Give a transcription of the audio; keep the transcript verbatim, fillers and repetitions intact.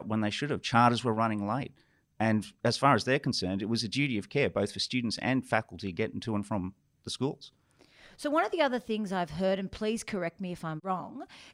when they should have. Charters were running late. And as far as they're concerned, it was a duty of care, both for students and faculty getting to and from the schools. So one of the other things I've heard, and please correct me if I'm wrong,